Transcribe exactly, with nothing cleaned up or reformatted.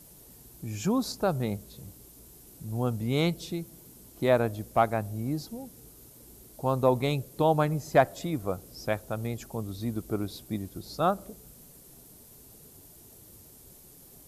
justamente no ambiente que era de paganismo, quando alguém toma a iniciativa, certamente conduzido pelo Espírito Santo,